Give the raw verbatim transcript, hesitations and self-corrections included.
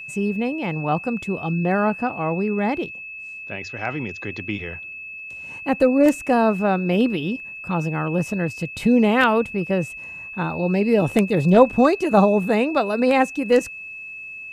this evening, and welcome to America Are We Ready? Thanks for having me. It's great to be here. At the risk of uh, maybe causing our listeners to tune out because, uh, well, maybe they'll think there's no point to the whole thing, but let me ask you this